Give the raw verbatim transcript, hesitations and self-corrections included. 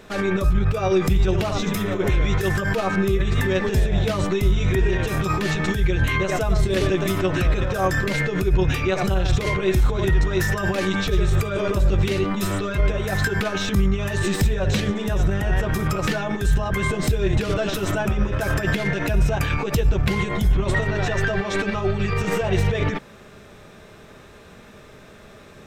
Наблюдал и видел ваши битвы, видел забавные рифмы. Это серьезные игры для тех, кто хочет выиграть. Я сам все это видел, когда он просто выпал. Я знаю, что происходит, твои слова ничего не стоят. Просто верить не стоит, а я все дальше меняюсь. И все отжив меня знает, забыв про самую слабость. Он все идет дальше с нами, мы так пойдем до конца. Хоть это будет не просто начать с того, что на улице за респект.